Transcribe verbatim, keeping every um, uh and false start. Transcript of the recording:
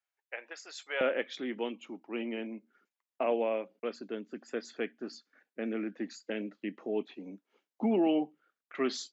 And this is where I actually want to bring in our Resident SuccessFactors analytics and reporting guru, Chris